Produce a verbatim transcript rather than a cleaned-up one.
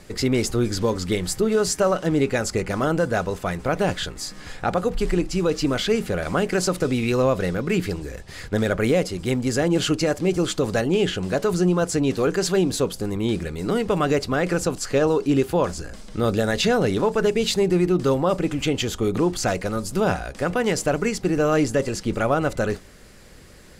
К семейству Xbox Game Studios стала американская команда Double Fine Productions. О покупке коллектива Тима Шейфера Microsoft объявила во время брифинга. На мероприятии геймдизайнер шутя отметил, что в дальнейшем готов заниматься не только своими собственными играми, но и помогать Microsoft с Halo или Forza. Но для начала его подопечные доведут до ума приключенческую игру Psychonauts два. Компания Starbreeze передала издательские права на вторых